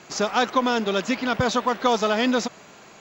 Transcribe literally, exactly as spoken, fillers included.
Al comando, la Zecchina ha perso qualcosa, la Henderson